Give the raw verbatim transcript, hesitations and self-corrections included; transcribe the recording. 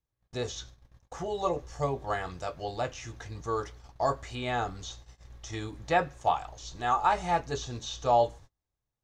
this cool little program that will let you convert R P Ms to D E B files. Now, I had this installed